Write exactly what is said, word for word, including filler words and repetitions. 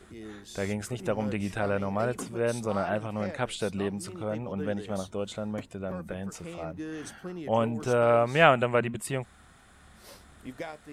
Da ging es nicht darum, digitaler Nomade zu werden, sondern einfach nur in Kapstadt leben zu können und wenn ich mal nach Deutschland möchte, dann dahin zu fahren. Und äh, ja, und dann war die Beziehung